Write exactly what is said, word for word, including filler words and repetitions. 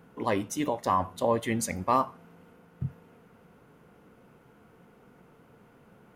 荔枝角站再轉城巴